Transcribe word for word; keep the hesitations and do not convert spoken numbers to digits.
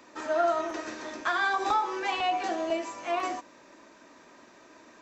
So I won't make a list and